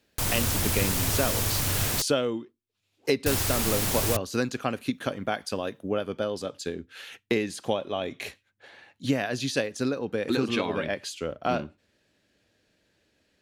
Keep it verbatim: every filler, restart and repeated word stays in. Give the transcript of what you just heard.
entered the game themselves. So it does stand alone quite well. So then to kind of keep cutting back to like whatever Bell's up to is quite like, yeah, as you say, it's a little bit, a little, a little bit extra. Uh, mm.